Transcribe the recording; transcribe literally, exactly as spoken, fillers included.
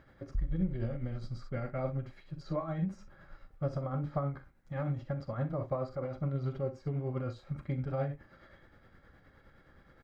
Jetzt gewinnen wir im Madison Square Garden mit vier zu eins, was am Anfang ja nicht ganz so einfach war. Es gab erstmal eine Situation, wo wir das fünf gegen drei